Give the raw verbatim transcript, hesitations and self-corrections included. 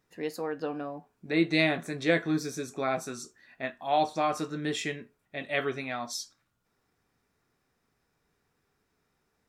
Three of Swords, oh no. They dance, and Jack loses his glasses, and all thoughts of the mission and everything else.